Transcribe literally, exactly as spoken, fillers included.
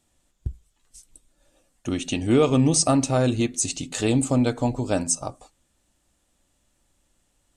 Durch den höheren Nussanteil hebt sich die Creme von der Konkurrenz ab.